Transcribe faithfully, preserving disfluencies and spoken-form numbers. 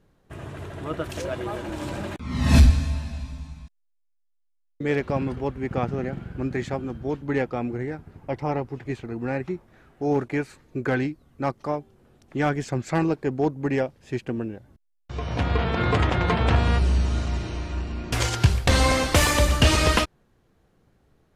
बहुत अच्छा कार्य। मेरे काम में बहुत विकास हो रहा। मंत्री साहब ने बहुत बढ़िया काम किया। अठारह फुट की सड़क बना रखी और केस गली नाका यहाँ की शमशान लग के बहुत बढ़िया सिस्टम बन रहा।